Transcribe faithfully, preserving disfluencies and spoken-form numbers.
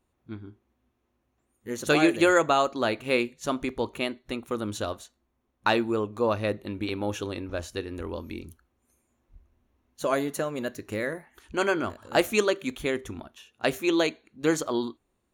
Mm-hmm. There's a so you, you're about like, hey, some people can't think for themselves. I will go ahead and be emotionally invested in their well-being. So are you telling me not to care? No, no, no. I feel like you care too much. I feel like there's a